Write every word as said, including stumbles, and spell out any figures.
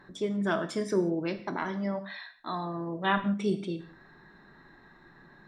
Chiên dở chiên xù với cả bao nhiêu, ờ, gam thịt thì